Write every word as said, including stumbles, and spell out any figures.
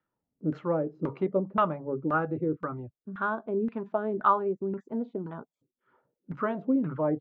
That's right. So keep them coming. We're glad to hear from you. Uh-huh. And you can find all these links in the show notes. And friends, we invite